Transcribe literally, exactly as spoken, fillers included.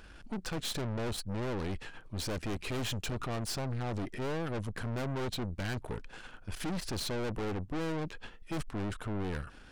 What touched him most nearly was that the occasion took on somehow the air of a commemorative banquet, a feast to celebrate a brilliant, if brief, career.